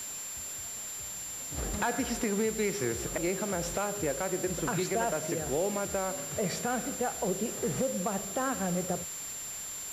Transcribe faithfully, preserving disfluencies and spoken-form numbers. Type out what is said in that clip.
Άτυχη στιγμή επίσης. Είχαμε αστάθεια, κάτι δεν σου βγήκε με τα σηκώματα. Αισθάνθηκα ότι δεν πατάγανε τα